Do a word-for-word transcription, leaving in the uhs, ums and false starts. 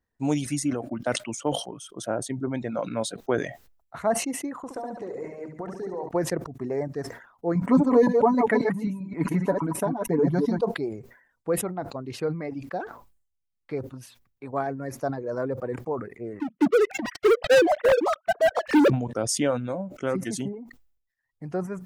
muy difícil ocultar tus ojos, o sea, simplemente no, no se puede. Ajá, sí, sí, justamente, eh, por eso digo, pueden ser pupilentes, o incluso ponle que sí existe la cruzada, pero yo siento que puede ser una condición médica que pues igual no es tan agradable para el pobre. Eh. Mutación, ¿no? Claro sí, que sí. sí. Entonces,